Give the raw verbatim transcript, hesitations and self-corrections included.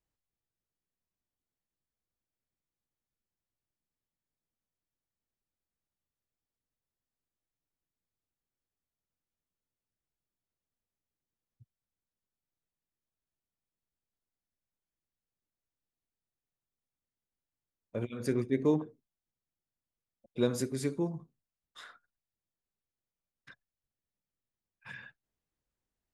افلام سيكو سيكو. افلام سيكو سيكو.